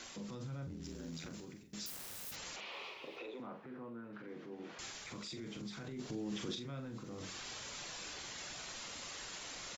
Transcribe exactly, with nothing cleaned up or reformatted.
어떤 사람인지는 잘 모르겠어요. 대중 앞에서는 그래도 격식을 좀 차리고 조심하는 그런